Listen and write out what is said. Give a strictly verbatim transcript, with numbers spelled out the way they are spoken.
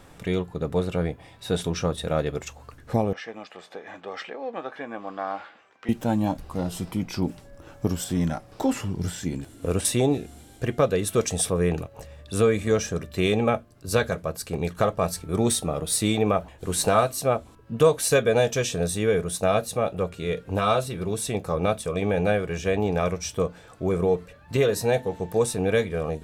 priliku da pozdravim sve slušalce Radija Brčkog. Hvala još jednom što ste došli. Evo da krenemo na pitanja koja se tiču Rusina. Ko su Rusini? Rusini pripada istočnim Slovenima. Zove ih još Rutenima, zakarpatskim ili karpatskim Rusima, Rusinima, Rusnacima, dok sebe najčešće nazivaju Rusnacima, dok je naziv Rusin kao nacionalno ime najuvreženiji naročito u Evropi. Dijele se nekoliko posebnih regionalnih